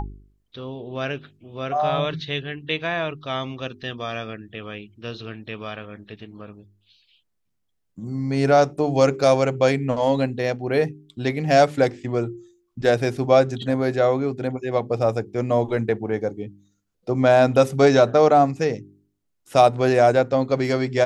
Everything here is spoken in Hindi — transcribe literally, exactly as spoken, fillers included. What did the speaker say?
तो वर्क वर्क आवर छह घंटे का है और काम करते हैं बारह घंटे भाई, दस घंटे बारह घंटे दिन भर में। मेरा तो वर्क आवर भाई नौ घंटे हैं पूरे, लेकिन है फ्लेक्सिबल। जैसे सुबह जितने अच्छा। बजे जाओगे उतने बजे वापस आ सकते हो, नौ घंटे पूरे करके। तो मैं दस बजे जाता हूँ आराम से, सात बजे आ जाता हूँ, कभी कभी